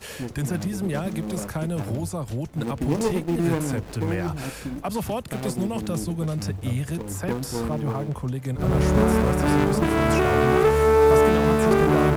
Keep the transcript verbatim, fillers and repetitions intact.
Denn seit diesem Jahr gibt es keine rosaroten Apothekenrezepte mehr. Ab sofort gibt es nur noch das sogenannte E-Rezept. Radio Hagen-Kollegin Anna Schmitz lässt sich ein bisschen für uns schauen. Was genau hat sich denn da